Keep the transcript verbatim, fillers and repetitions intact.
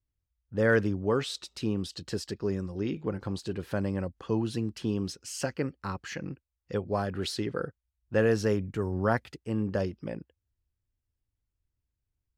They're the worst team statistically in the league when it comes to defending an opposing team's second option at wide receiver. That is a direct indictment